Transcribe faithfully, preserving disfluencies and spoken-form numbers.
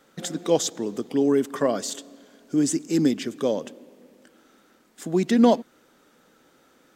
to the gospel of the glory of Christ, who is the image of God. For we do not